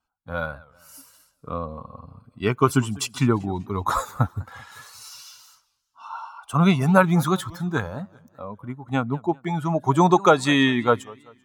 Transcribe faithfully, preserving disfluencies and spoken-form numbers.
예. 어 옛 것을 좀 지키려고 노력하는 저는 그냥 옛날 빙수가 좋던데. 어 그리고 그냥 눈꽃 빙수 뭐 고 정도까지가 좀